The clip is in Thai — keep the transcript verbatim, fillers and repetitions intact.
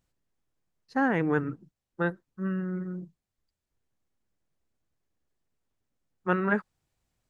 ใช่มันมันอืมมันไม่